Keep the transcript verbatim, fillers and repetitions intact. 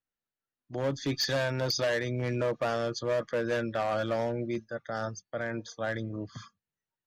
Both fixed and sliding window panels were present, along with a transparent sliding roof.